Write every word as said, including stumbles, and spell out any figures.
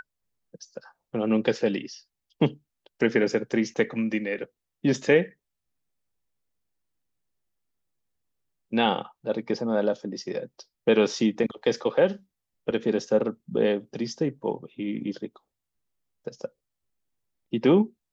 Está. Uno nunca es feliz. Prefiero ser triste con dinero. ¿Y usted? No, la riqueza no da la felicidad. Pero si tengo que escoger, prefiero estar eh, triste y, pobre y, y rico. Ya está. ¿Y tú?